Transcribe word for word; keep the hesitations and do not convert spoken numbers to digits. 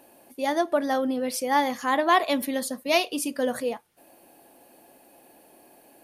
Licenciado por la Universidad de Harvard en Filosofía y Psicología.